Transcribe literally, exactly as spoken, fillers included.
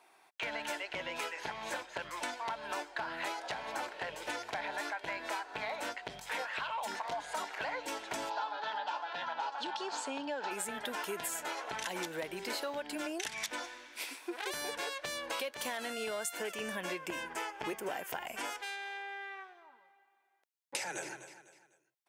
गिले गिले गिले गिले सिम सिम सिम मन्नों का है जन्मदिन, पहले कटेगा केक फिर खाओ samosa plate. You keep saying you're raising two kids. Are you ready to show what you mean? Get Canon E O S thirteen hundred D with Wi-Fi. Canon.